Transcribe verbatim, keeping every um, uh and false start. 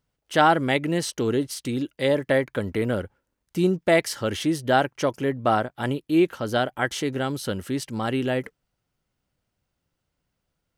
चार Magnus storage steel airtight container, तीन packs Hershey's dark chocolate bar आनी एक हजार आठशें ग्राम सनफिस्ट मारी लायट